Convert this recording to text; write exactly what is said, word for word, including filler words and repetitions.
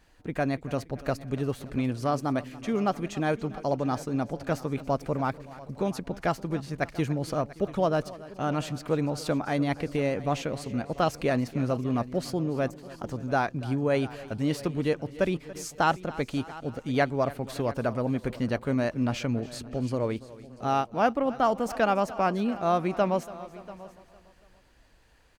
Napríklad nejakú časť podcastu bude dostupný v zázname, či už na Twitchi, na YouTube, alebo následne na podcastových platformách. Ku konci podcastu budete taktiež môcť pokladať našim skvelým hosťom aj nejaké tie vaše osobné otázky a nesmieme zabudnúť na poslednú vec, a to teda giveaway. Dnes to bude o tri starter packy od Jaguar Foxu a teda veľmi pekne ďakujeme našemu sponzorovi. A moja prvotná otázka na vás, páni, a vítam vás.